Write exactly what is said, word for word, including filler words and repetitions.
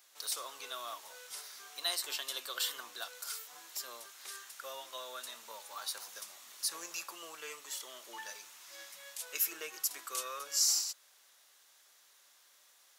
So, ang ginawa ko, inayos ko siya, nilagyan ko siya ng black. So, kawawang-kawawa na yung buhok ko as of the moment. So, hindi kumula yung gusto kong kulay. I feel like it's because